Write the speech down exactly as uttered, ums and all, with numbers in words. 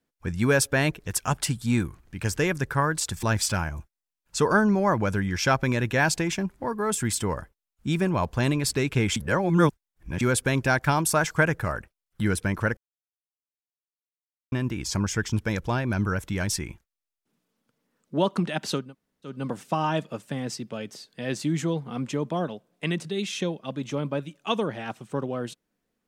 With U S Bank, it's up to you because they have the cards to lifestyle. So earn more whether you're shopping at a gas station or grocery store, even while planning a staycation. usbank.com slash credit card. U S Bank credit card. N D. Some restrictions may apply. Member F D I C. Welcome to episode, episode number five of Fantasy Bites. As usual, I'm Joe Bartle, and in today's show, I'll be joined by the other half of RotoWire's